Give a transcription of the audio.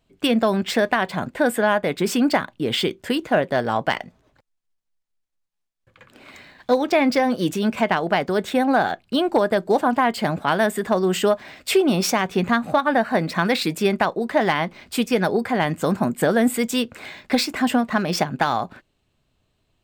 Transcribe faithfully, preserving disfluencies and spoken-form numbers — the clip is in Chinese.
电动车大厂特斯拉的执行长，也是 Twitter 的老板。俄乌战争已经开打五百多天了。英国的国防大臣华勒斯透露说，去年夏天他花了很长的时间到乌克兰去见了乌克兰总统泽伦斯基，可是他说他没想到